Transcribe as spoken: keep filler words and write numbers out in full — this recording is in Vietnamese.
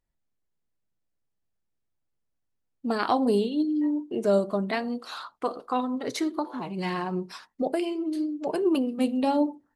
Mà ông ấy giờ còn đang vợ con nữa chứ có phải là mỗi mỗi mình mình đâu.